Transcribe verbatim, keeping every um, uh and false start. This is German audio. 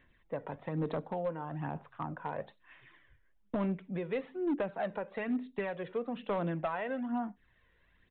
der Patient mit der Corona, eine Herzkrankheit. Und wir wissen, dass ein Patient, der Durchblutungsstörungen in den Beinen hat,